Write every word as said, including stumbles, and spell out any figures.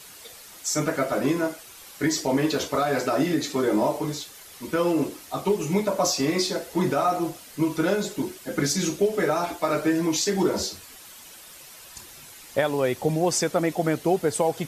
Santa Catarina, principalmente as praias da ilha de Florianópolis. Então, a todos muita paciência, cuidado, no trânsito é preciso cooperar para termos segurança. É, Lua, e como você também comentou, o pessoal que